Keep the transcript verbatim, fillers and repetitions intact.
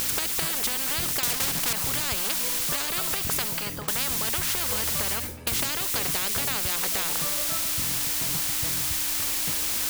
Inspector general કાલુ કેહુરાએ પ્રારંભિક સંકેતોને મનુષ્યવધ તરફ ઇશારો કરતા ગણાવ્યા હતા.